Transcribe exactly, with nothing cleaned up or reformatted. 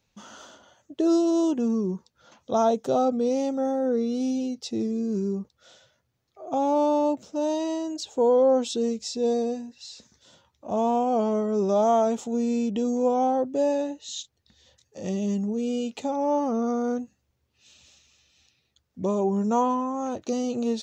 doo-doo, like a memory too. All plans for success, our life we do our best, and we can't, but we're not Genghis